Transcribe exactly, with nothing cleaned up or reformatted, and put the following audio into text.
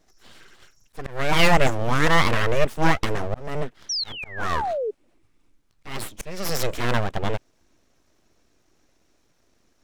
So the reality of Lana and our need for it, and the woman at the wake. Guys, Jesus' encounter with the woman